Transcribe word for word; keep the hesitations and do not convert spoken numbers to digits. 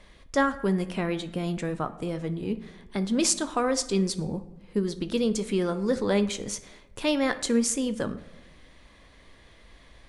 dark when the carriage again drove up the avenue, and Mister Horace Dinsmore, who was beginning to feel a little anxious, came out to receive them.